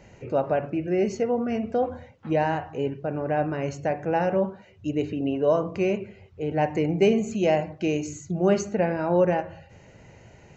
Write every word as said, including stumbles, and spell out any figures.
A partir de ese momento ya el panorama está claro y definido, aunque eh, la tendencia que muestran ahora